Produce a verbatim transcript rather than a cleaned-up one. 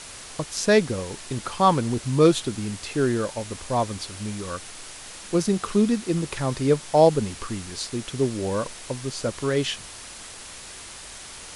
Otsego, in common with most of the interior of the province of New York, was included in the county of Albany previously to the War of the Separation.